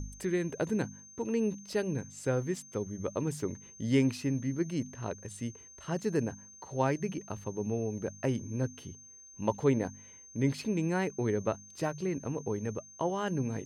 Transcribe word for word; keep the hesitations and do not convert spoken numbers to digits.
Restaurant ꯑꯗꯨꯅ ꯄꯨꯛꯅꯤꯡ ꯆꯪꯅ ꯁꯔꯚꯤꯁ ꯇꯧꯕꯤꯕ ꯑꯃꯁꯨꯡ ꯌꯦꯡꯁꯤꯟꯕꯤꯕꯒꯤ ꯊꯥꯛ ꯑꯁꯤ ꯊꯥꯖꯗꯅ ꯈ꯭ꯋꯥꯏꯗꯒꯤ ꯑꯐꯕ ꯃꯑꯣꯡꯗ ꯑꯩ ꯉꯛꯈꯤ ꯫ ꯃꯈꯣꯏꯅ ꯅꯤꯡꯁꯤꯡꯅꯤꯡꯉꯥꯏ ꯑꯣꯏꯔꯕ ꯆꯥꯛꯂꯦꯟ ꯑꯃ ꯑꯣꯏꯅꯕ ꯑꯋꯥ-ꯅꯨꯡꯉꯥꯏ